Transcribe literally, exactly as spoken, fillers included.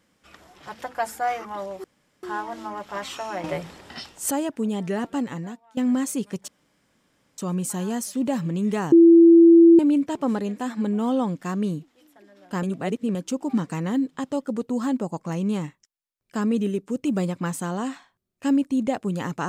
Atau kasih mau kawan mau paso ada. Saya punya delapan anak yang masih kecil. Suami saya sudah meninggal. Saya minta pemerintah menolong kami. Kami tidak cukup makanan atau kebutuhan pokok lainnya. Kami diliputi banyak masalah. Kami tidak punya apa-apa.